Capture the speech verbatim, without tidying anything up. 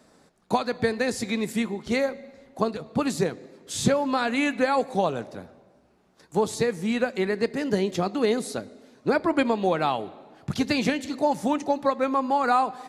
Codependência significa o quê? Quando, por exemplo, seu marido é alcoólatra, você vira, ele é dependente, é uma doença, não é problema moral, porque tem gente que confunde com problema moral.